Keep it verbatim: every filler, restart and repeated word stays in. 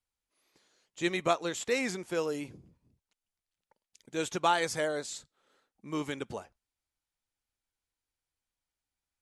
Jimmy Butler stays in Philly. Does Tobias Harris move into play?